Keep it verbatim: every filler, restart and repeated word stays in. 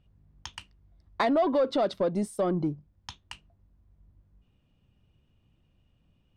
I no go church for dis Sunday.